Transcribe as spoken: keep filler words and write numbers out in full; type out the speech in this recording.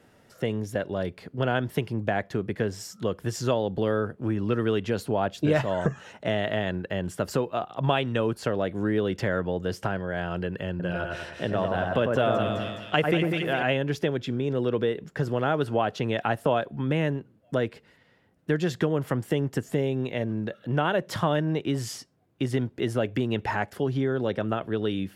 things that, like, when I'm thinking back to it, because look, this is all a blur. We literally just watched this yeah. all and, and and stuff. So uh, my notes are like really terrible this time around, and and uh, uh, and, and all, all that. that. But, but um, um, I think I, think I understand what you mean a little bit, because when I was watching it, I thought, man, like they're just going from thing to thing, and not a ton is is in, is like being impactful here. Like I'm not really